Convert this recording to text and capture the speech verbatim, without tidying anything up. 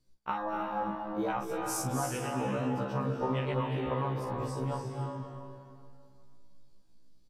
Ale já v tenhle jeden moment začal mít poměrně velký problém s tím, že jsem měl